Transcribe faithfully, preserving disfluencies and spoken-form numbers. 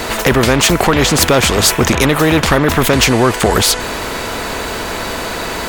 a prevention coordination specialist with the Integrated Primary Prevention Workforce.